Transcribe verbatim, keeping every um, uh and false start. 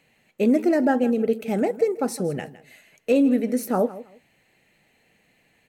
එන්නත ලබා ගැනීමට කැමැත්තෙන් පසු වුණත් එයින් විවිධ සෞඛ්‍ය